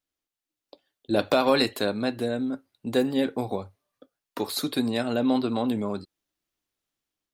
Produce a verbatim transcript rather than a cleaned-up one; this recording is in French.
La parole est à Madame Danielle Auroi, pour soutenir l'amendement numéro dix.